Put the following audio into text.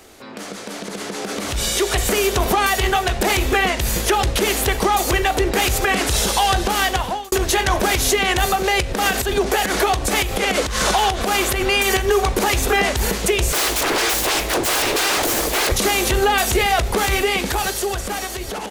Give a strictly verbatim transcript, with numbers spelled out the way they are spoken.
You can see the riding on the pavement. Young kids, they're growing up in basements. Online, a whole new generation. I'ma make mine, so you better go take it. Always, they need a new replacement. Decent. Changing lives, yeah, upgrading. Call it suicide if they don't.